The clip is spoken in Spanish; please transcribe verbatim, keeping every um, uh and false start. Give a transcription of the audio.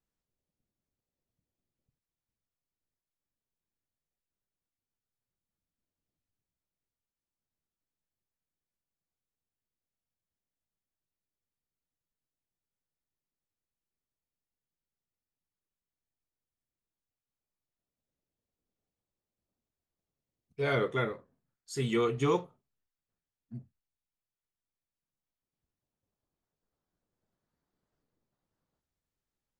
Claro, claro. Sí, yo, yo,